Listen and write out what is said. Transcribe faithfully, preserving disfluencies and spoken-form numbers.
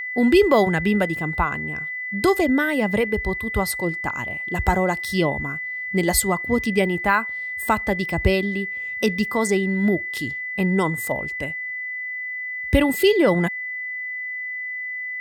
Un bimbo o una bimba di campagna dove mai avrebbe potuto ascoltare la parola chioma nella sua quotidianità fatta di capelli e di cose in mucchi e non folte? Per un figlio o una